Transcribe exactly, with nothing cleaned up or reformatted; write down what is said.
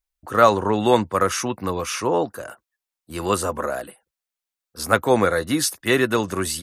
украл рулон парашютного шелка, его забрали. Знакомый радист передал друзьям.